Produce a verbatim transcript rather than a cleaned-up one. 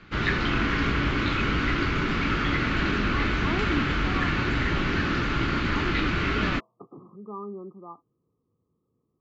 Going into that